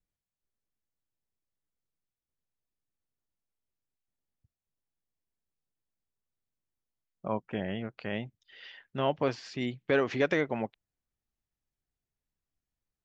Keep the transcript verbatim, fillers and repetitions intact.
Ok, ok. No, pues sí, pero fíjate que como